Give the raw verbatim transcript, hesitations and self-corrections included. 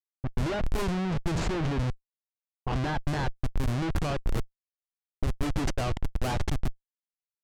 referee's decision on that match between Newcastle and South last